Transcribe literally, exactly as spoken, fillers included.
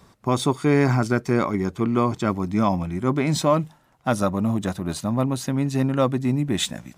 پاسخ حضرت آیت الله جوادی آملی را به این سوال از زبان حجت الاسلام و المسلمین زین العابدینی بشنوید.